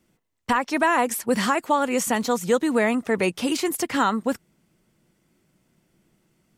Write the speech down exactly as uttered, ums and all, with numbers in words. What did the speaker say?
Pack your bags with high-quality essentials you'll be wearing for vacations to come with